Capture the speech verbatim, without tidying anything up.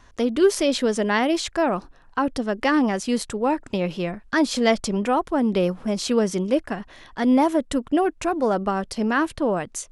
They do say she was an Irish girl, out of a gang as used to work near here, and she let him drop one day when she was in liquor, and never took no trouble about him afterwards.